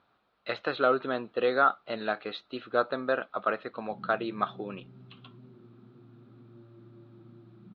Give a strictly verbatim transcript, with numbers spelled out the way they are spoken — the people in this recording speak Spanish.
Esta es la última entrega en la que Steve Guttenberg aparece como Cary Mahoney.